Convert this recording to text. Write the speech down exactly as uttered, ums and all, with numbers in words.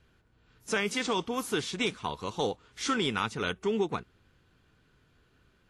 在接受多次实地考核后，顺利拿下了中国馆。